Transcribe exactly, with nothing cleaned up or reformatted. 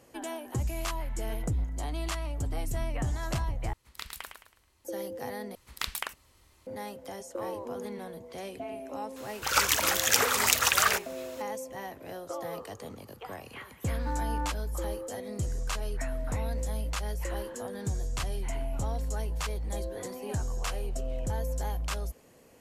I can't hide that. Danny Lane, what they say when I vibe. Yeah. So I got a night, that's right, ballin' on a date. Off white, ass fat, real stank, got that nigga great. I'm right, real tight, got a nigga great. All night, that's right, ballin' on a date. Off white, fit nice, but Balenciaga wavy. Ass fat, real